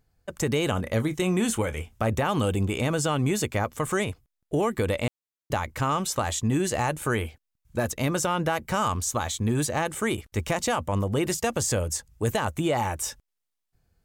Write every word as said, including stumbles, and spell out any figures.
Up to date on everything newsworthy by downloading the Amazon Music app for free or go to amazon.com slash news ad free. That's amazon.com slash news ad free to catch up on the latest episodes without the ads.